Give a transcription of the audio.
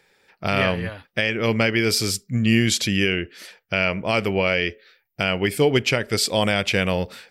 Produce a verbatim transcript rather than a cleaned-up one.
Um, yeah, yeah. And, or maybe this is news to you. Um, either way, uh, we thought we'd check this on our channel.